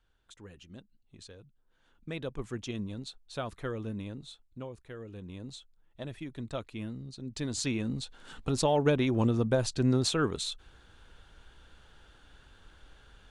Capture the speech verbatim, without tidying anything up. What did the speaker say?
Regiment, he said, made up of Virginians, South Carolinians, North Carolinians, and a few Kentuckians and Tennesseans, but it's already one of the best in the service.